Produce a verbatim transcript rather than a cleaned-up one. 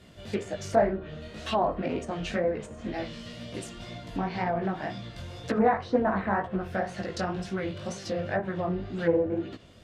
It's so part of me, it's untrue, it's, you know, it's my hair, I love it. The reaction that I had when I first had it done was really positive. Everyone really